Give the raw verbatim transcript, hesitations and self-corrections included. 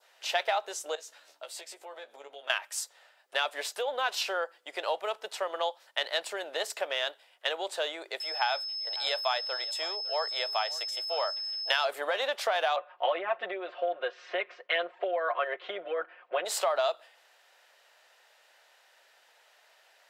check out this list of sixty-four bit bootable Macs. Now, if you're still not sure, you can open up the terminal and enter in this command, and it will tell you if you have an E F I thirty-two or E F I sixty-four. Now, if you're ready to try it out, all you have to do is hold the six and four on your keyboard when you start up.